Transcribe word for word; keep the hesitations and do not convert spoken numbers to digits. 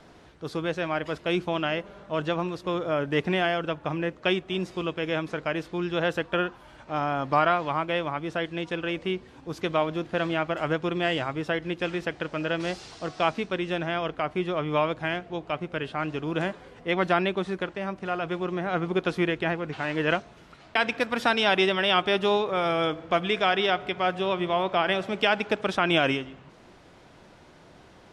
तो सुबह से हमारे पास कई फ़ोन आए और जब हम उसको देखने आए और जब हमने कई तीन स्कूलों पे गए, हम सरकारी स्कूल जो है सेक्टर बारह वहाँ गए, वहाँ भी साइट नहीं चल रही थी। उसके बावजूद फिर हम यहाँ पर अभयपुर में आए, यहाँ भी साइट नहीं चल रही सेक्टर पंद्रह में। और काफ़ी परिजन हैं और काफ़ी जो अभिभावक हैं वो काफ़ी परेशान ज़रूर हैं। एक बार जानने की कोशिश करते हैं। हम फिलहाल अभयपुर में हैं, अभयपुर की तस्वीरें क्या है वो दिखाएंगे ज़रा। क्या दिक्कत परेशानी आ रही है जब मैंने यहाँ पे जो पब्लिक आ रही है आपके पास, जो अभिभावक आ रहे हैं, उसमें क्या दिक्कत परेशानी आ रही है जी?